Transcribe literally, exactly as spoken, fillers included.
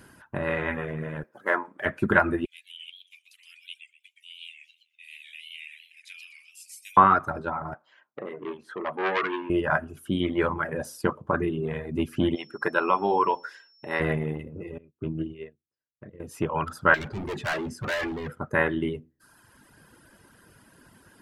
eh, perché è più grande di me, sistemata già eh, i suoi lavori, ha i figli, ormai adesso si occupa dei, dei figli più che del lavoro, eh, quindi eh, sì, ho una sorella, tu invece hai sorelle, fratelli.